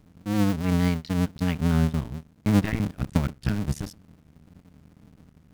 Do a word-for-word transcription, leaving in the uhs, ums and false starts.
something that we need to take note of? Indeed, I thought uh, this is